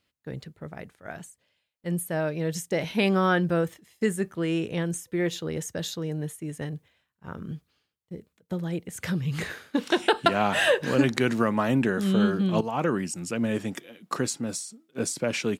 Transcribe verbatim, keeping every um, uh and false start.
going to provide for us. And so, you know, just to hang on both physically and spiritually, especially in this season, um, the, the light is coming. Yeah, what a good reminder for mm-hmm. a lot of reasons. I mean, I think Christmas especially